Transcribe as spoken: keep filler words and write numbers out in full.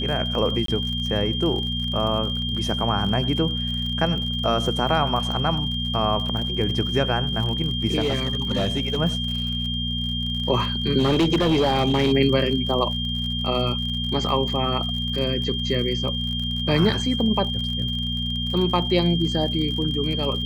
kira-kira kalau di Jogja itu uh, bisa kemana gitu kan, uh, secara Mas Anam uh, pernah tinggal di Jogja kan, nah mungkin bisa iya. kasih rekomendasi gitu Mas. Wah, nanti kita bisa main-main bareng nih kalau uh, Mas Aufa ke Jogja besok. Banyak ah, sih tempat siap, siap. tempat yang bisa dikunjungi kalau di